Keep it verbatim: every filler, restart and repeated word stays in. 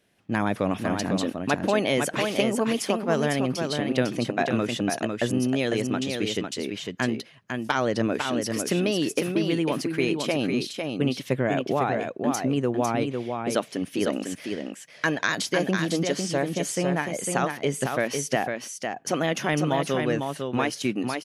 Now I've gone off on a tangent. My point is, I think when we talk about learning and teaching, we don't think about emotions as nearly as much as we should do, and valid emotions. Because to me, if we really want to create change, we need to figure out why. And to me, the why is often feelings. And actually, I think even just surfacing that itself is the first step. Something I try and model with my students